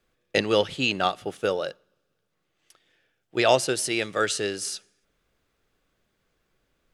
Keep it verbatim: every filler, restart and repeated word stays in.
And will he not fulfill it? We also see in verses